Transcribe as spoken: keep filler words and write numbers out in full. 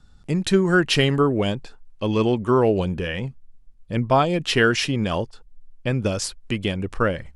Into her chamber went a little girl one day, and by a chair she knelt, and thus began to pray.